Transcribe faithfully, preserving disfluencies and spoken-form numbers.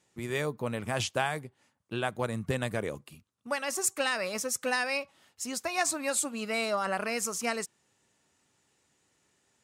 video con el hashtag La Cuarentena Karaoke. Bueno, eso es clave, eso es clave. Si usted ya subió su video a las redes sociales,